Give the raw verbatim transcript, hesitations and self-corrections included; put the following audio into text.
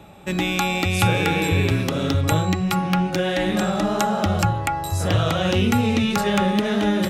Sarvamangala Sai Jai